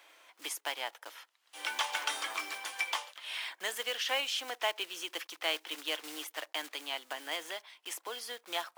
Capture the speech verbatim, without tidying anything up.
беспорядков. На завершающем этапе визита в Китай премьер-министр Энтони Альбанезе использует мягкую